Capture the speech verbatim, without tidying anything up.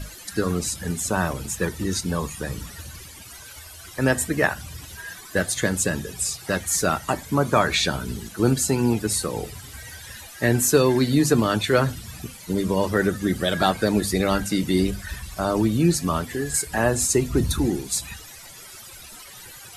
stillness and silence. There is no thing. And that's the gap. That's transcendence. That's uh, Atma Darshan, glimpsing the soul. And so we use a mantra. We've all heard of, we've read about them, we've seen it on T V. Uh, we use mantras as sacred tools.